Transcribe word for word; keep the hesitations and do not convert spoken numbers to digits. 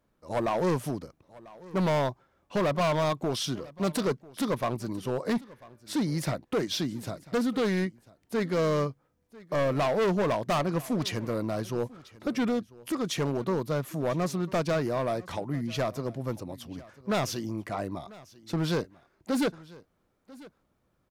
哦，老二付的。那么后来爸爸妈妈过世了，那这个这个房子你说，哎、欸，是遗产，对，是遗产。但是对于这个呃老二或老大那个付钱的人来说，他觉得这个钱我都有在付啊，那是不是大家也要来考虑一下这个部分怎么处理？那是应该嘛，是不是？但是但是